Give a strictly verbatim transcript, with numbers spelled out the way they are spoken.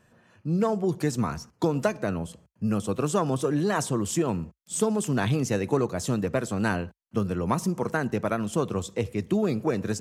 No busques más. Contáctanos. Nosotros somos la solución. Somos una agencia de colocación de personal, donde lo más importante para nosotros es que tú encuentres